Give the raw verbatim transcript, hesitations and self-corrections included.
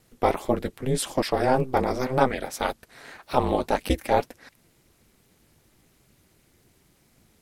برخورد پلیس خوشایند به نظر نمی رسد، اما تاکید کرد